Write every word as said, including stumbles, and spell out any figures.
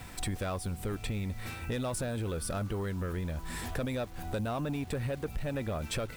two thousand thirteen. In Los Angeles, I'm Dorian Marina. Coming up, the nominee to head the Pentagon, Chuck